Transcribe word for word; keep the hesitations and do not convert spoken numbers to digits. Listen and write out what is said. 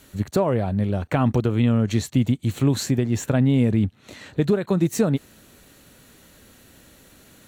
Victoria, nel campo dove venivano gestiti i flussi degli stranieri. Le dure condizioni